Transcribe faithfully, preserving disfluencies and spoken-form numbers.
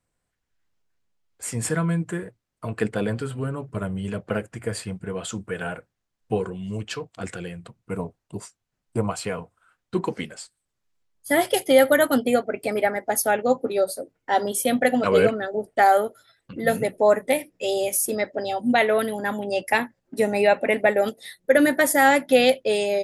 Sinceramente, aunque el talento es bueno, para mí la práctica siempre va a superar por mucho al talento, pero uf, demasiado. ¿Tú qué opinas? Sabes que estoy de acuerdo contigo porque, mira, me pasó algo curioso. A mí siempre, como A te digo, ver. me han gustado los Ujú. deportes. Eh, si me ponía un balón y una muñeca, yo me iba por el balón, pero me pasaba que eh,